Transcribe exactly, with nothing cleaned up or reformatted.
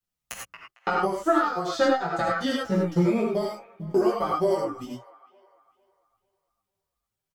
Abofra ɔhyɛ atade tuntum bɔ rubber ball bi.